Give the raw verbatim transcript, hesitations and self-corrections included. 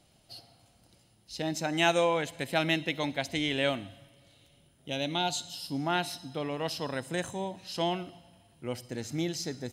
Se ha ensañado especialmente con Castilla y León, y además su más doloroso reflejo son los tres mil setecientos